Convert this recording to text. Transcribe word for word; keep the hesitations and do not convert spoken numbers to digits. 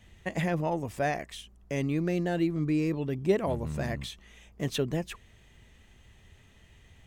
have all the facts, and you may not even be able to get all mm-hmm. the facts. And so that's